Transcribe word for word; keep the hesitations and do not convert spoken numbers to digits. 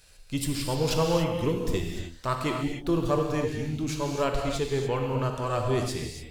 কিছু সমসাময়িক গ্রন্থে তাঁকে উত্তর ভারতের হিন্দু সম্রাট হিসেবে বর্ণনা করা হয়েছে।